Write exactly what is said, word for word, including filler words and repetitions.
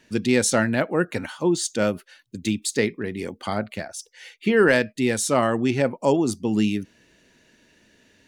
the D S R Network and host of the Deep State Radio podcast. Here at D S R, we have always believed